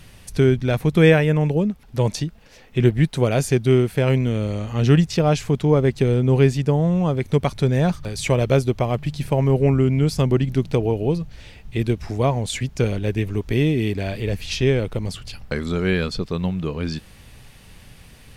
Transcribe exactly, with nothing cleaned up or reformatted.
de la photo aérienne en drone d'Anti. Et le but, voilà, c'est de faire une, euh, un joli tirage photo avec euh, nos résidents, avec nos partenaires, euh, sur la base de parapluies qui formeront le nœud symbolique d'Octobre Rose, et de pouvoir ensuite euh, la développer et, la, et l'afficher euh, comme un soutien. Et vous avez un certain nombre de résidents